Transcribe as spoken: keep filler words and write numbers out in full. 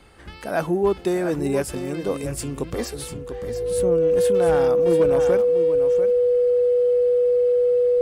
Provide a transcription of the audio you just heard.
Cada jugote vendría saliendo en cinco pesos. Es, un, es una muy buena oferta.